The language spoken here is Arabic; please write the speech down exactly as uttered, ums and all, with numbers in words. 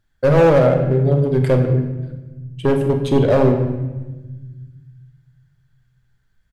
إيه هو ليوناردو دي كابريو؟ شايف له كتير قوي.